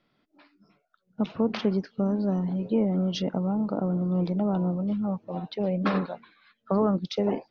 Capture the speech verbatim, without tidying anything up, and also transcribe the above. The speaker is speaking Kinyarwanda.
Apotre Gitwaza yagereranyije abanga Abanyamulenge n'abantu babona inka bakabura icyo bayinenga akavuga ngo icebe